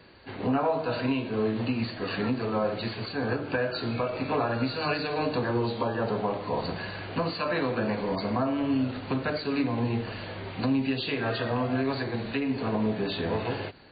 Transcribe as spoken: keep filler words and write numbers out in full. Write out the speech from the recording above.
Una volta finito il disco, finito la registrazione del pezzo, in particolare mi sono reso conto che avevo sbagliato qualcosa. Non sapevo bene cosa, ma non, quel pezzo lì non mi, non mi piaceva, c'erano delle cose che dentro non mi piacevano.